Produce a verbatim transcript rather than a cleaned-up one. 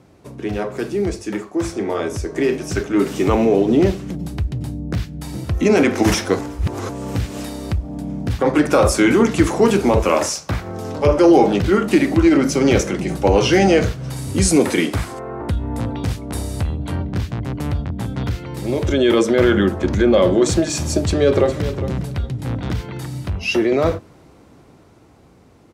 При необходимости легко снимается. Крепится к люльке на молнии и на липучках. В комплектацию люльки входит матрас. Подголовник люльки регулируется в нескольких положениях изнутри. Внутренние размеры люльки. Длина восемьдесят сантиметров, ширина